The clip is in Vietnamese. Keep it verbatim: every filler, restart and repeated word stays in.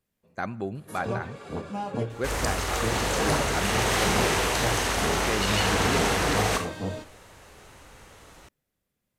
tám bốn ba tám. Website kênh